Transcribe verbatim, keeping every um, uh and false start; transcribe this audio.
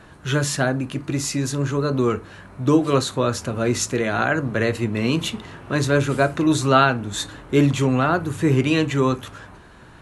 já sabe que precisa um jogador. Douglas Costa vai estrear brevemente, mas vai jogar pelos lados. Ele de um lado, Ferreirinha de outro.